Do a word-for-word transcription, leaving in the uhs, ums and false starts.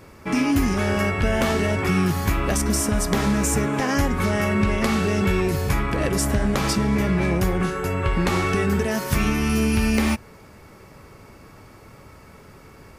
Día para ti, las cosas buenas se tardan en venir, pero esta noche mi amor no tendrá fin.